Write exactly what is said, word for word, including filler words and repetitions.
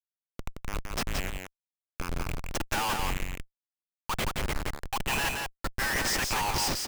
various signals